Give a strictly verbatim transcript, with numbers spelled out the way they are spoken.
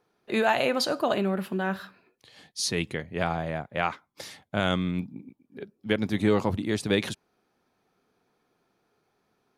U A E was ook al in orde vandaag. Zeker, ja, ja, ja. Um, het werd natuurlijk heel erg over die eerste week gesproken.